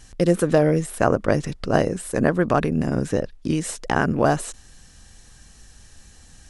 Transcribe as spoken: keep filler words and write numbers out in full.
It is a very celebrated place, and everybody knows it, east and west.